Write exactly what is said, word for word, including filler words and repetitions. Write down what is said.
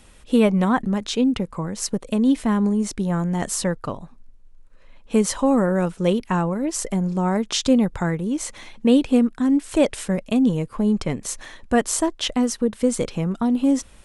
He had not much intercourse with any families beyond that circle. His horror of late hours and large dinner parties made him unfit for any acquaintance but such as would visit him on his